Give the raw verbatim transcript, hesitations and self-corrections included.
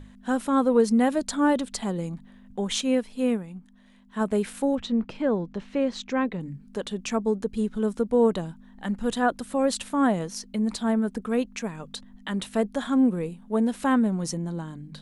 Her father was never tired of telling, or she of hearing, how they fought and killed the fierce dragon that had troubled the people of the border, and put out the forest fires in the time of the great drought, and fed the hungry when the famine was in the land.